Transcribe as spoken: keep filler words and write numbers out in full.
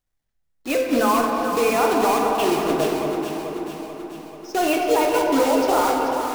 If not, they are not eligible. So it's like a flow chart.